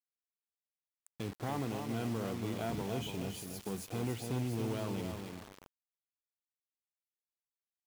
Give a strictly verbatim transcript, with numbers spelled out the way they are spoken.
A prominent member of the abolitionists was Henderson Llewellyn.